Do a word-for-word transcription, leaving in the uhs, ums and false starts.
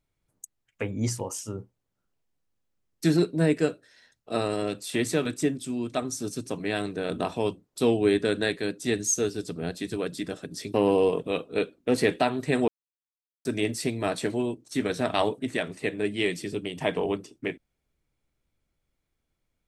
匪夷所思。就是那个呃学校的建筑当时是怎么样的，然后周围的那个建设是怎么样，其实我记得很清楚。呃呃呃，而且当天我是年轻嘛，全部基本上熬一两天的夜，其实没太多问题，没